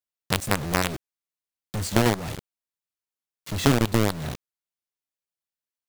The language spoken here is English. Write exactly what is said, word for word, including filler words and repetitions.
That's not right. Because you're white. You shouldn't be doing that.